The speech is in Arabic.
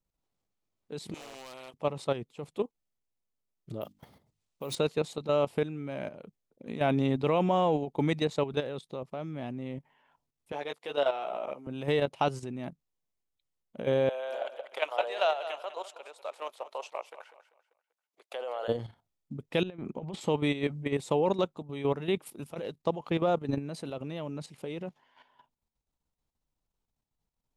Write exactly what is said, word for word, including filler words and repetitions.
اسمه باراسايت، شفته؟ لا. باراسايت يا اسطى ده فيلم آه، يعني دراما وكوميديا سوداء يا اسطى، فاهم يعني؟ في حاجات كده من اللي هي تحزن يعني. آه، كان بيتكلم خد على يلا كان خد ايه؟ اوسكار يا اسطى ألفين وتسعتاشر على فكره. بيتكلم على ايه؟ بيتكلم، بص هو بي بيصور لك وبيوريك الفرق الطبقي بقى بين الناس الاغنياء والناس الفقيره.